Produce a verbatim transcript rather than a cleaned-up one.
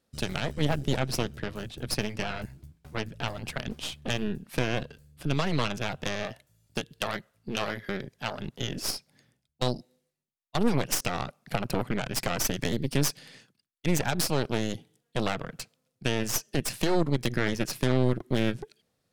tonight, we had the absolute privilege of sitting down with Alan Trench. And for for the money miners out there that don't know who Alan is, well, I don't know where to start kind of talking about this guy's C V, because it is absolutely elaborate. There's, it's filled with degrees, it's filled with